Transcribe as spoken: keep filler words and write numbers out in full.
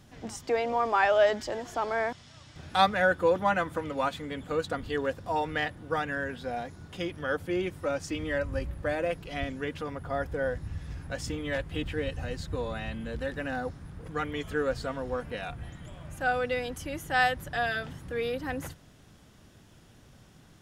Just doing more mileage in the summer. I'm Eric Goldwine. I'm from the Washington Post. I'm here with All-Met runners uh, Kate Murphy, a senior at Lake Braddock, and Rachel MacArthur, a senior at Patriot High School, and uh, they're gonna run me through a summer workout. So we're doing two sets of three times